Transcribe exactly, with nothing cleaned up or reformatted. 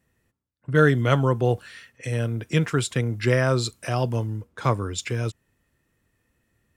very memorable and interesting jazz album covers, jazz